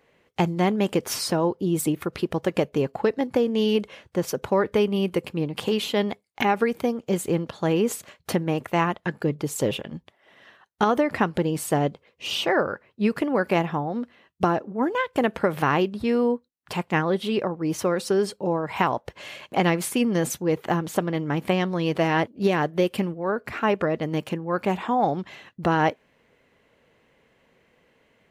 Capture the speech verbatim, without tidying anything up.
and then make it so easy for people to get the equipment they need, the support they need, the communication. Everything is in place to make that a good decision. Other companies said, sure, you can work at home, but we're not going to provide you technology or resources or help. And I've seen this with um, someone in my family that, yeah, they can work hybrid and they can work at home, but